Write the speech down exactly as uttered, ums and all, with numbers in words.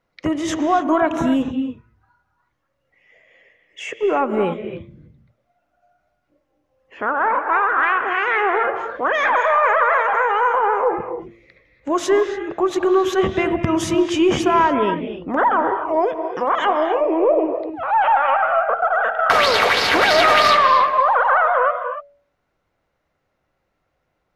Tem um disco voador aqui. Deixa eu ver. Você conseguiu não ser pego pelo cientista alien.